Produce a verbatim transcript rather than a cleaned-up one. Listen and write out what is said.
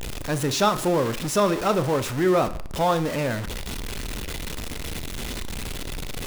As they shot forward, he saw the other horse rear up, pawing the air.